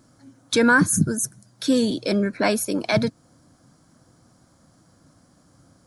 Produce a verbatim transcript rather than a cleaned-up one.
Jammas was key in replacing editor